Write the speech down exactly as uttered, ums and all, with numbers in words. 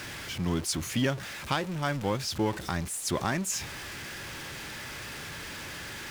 null zu vier. Heidenheim-Wolfsburg eins zu eins.